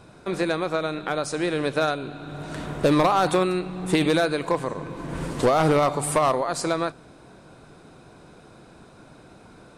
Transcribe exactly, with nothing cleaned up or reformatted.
أمثلة مثلا على سبيل المثال: امرأة في بلاد الكفر وأهلها كفار وأسلمت